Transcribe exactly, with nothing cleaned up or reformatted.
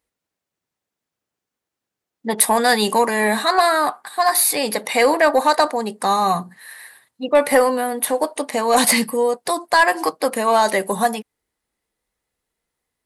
근데 저는 이거를 하나, 하나씩 이제 배우려고 하다 보니까 이걸 배우면 저것도 배워야 되고 또 다른 것도 배워야 되고 하니